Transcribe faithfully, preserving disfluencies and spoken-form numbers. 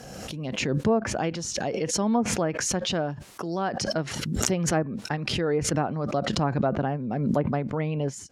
looking at your books, I just, I, it's almost like such a glut of things I'm I'm curious about and would love to talk about that I'm, I'm like, my brain is